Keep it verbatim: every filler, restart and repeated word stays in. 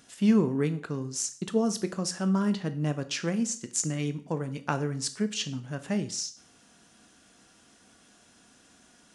few wrinkles, it was because her mind had never traced its name or any other inscription on her face.